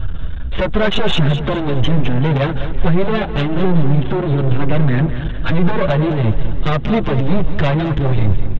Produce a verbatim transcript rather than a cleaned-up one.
सतराशे शहात्तर मध्ये झालेल्या पहिल्या अँग्लो म्हैसूर युद्धादरम्यान हैदर अलीने आपली पदवी कायम ठेवली.